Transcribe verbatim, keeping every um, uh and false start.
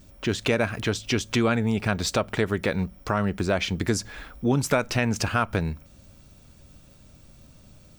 just get a, just just do anything you can to stop Clifford getting primary possession, because once that tends to happen,